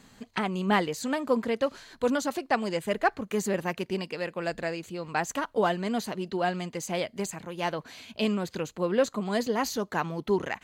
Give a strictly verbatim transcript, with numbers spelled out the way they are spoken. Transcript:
animales. Una en concreto pues nos afecta muy de cerca porque es verdad que tiene que ver con la tradición vasca, o al menos habitualmente se haya desarrollado en nuestros pueblos, como es la socamuturra.